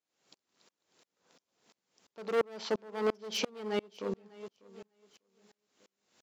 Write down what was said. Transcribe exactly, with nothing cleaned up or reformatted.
подруга особого назначения на ютубе